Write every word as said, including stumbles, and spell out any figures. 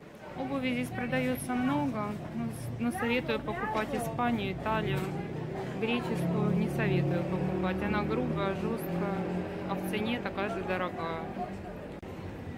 Обуви здесь продается много, но советую покупать Испанию, Италию. Греческую не советую покупать. Она грубая, жесткая, а в цене такая же дорогая.